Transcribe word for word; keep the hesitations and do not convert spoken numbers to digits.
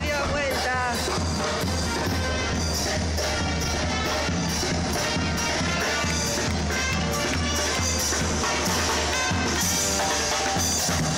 Dio vuelta.